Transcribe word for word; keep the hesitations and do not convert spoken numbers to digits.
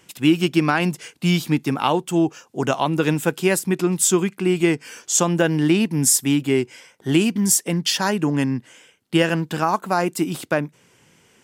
Nicht Wege gemeint, die ich mit dem Auto oder anderen Verkehrsmitteln zurücklege, sondern Lebenswege, Lebensentscheidungen, deren Tragweite ich beim